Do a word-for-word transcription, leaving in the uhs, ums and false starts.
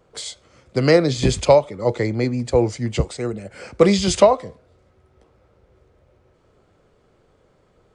The man is just talking. Okay, maybe he told a few jokes here and there, but he's just talking.